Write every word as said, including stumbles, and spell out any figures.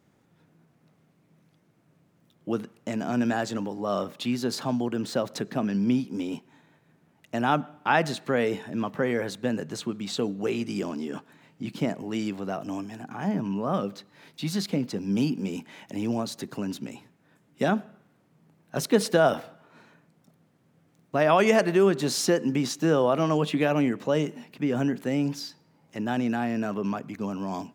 with an unimaginable love. Jesus humbled himself to come and meet me. And I I just pray, and my prayer has been that this would be so weighty on you. You can't leave without knowing, man, I am loved. Jesus came to meet me, and he wants to cleanse me. Yeah? That's good stuff. Like, all you had to do was just sit and be still. I don't know what you got on your plate. It could be a hundred things, and ninety-nine of them might be going wrong.